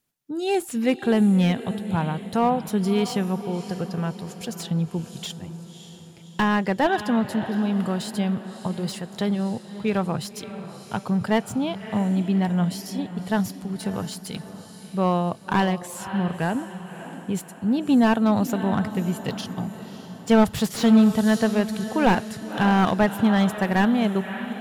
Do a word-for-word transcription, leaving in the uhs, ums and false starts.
Niezwykle mnie odpala to, co dzieje się wokół tego tematu w przestrzeni publicznej. A gadamy w tym odcinku z moim gościem o doświadczeniu queerowości, a konkretnie o niebinarności i transpłciowości, bo Alex Morgan jest niebinarną osobą aktywistyczną. Działa w przestrzeni internetowej od kilku lat, a obecnie na Instagramie lub